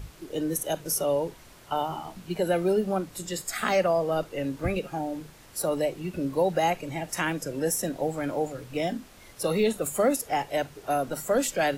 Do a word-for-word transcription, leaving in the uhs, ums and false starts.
in this episode uh, because I really wanted to just tie it all up and bring it home so that you can go back and have time to listen over and over again. So here's the first uh, uh, the first strategy.